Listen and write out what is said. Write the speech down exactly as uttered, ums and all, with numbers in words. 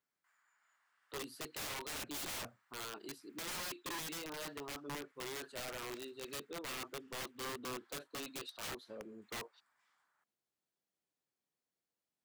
तो इससे क्या होगा कि हाँ इस एक तो मेरे यहाँ जहाँ पे मैं खोलना चाह रहा हूँ जिस जगह पे, वहाँ पे बहुत दूर दूर तक कोई गेस्ट हाउस है नहीं, तो